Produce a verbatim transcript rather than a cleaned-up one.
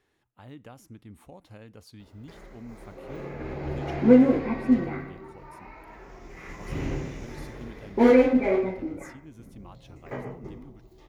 All das mit dem Vorteil, dass du dich nicht um Verkehr kreuzen. Außerdem könntest du die mit deinem Ziele systematisch erreichen, indem du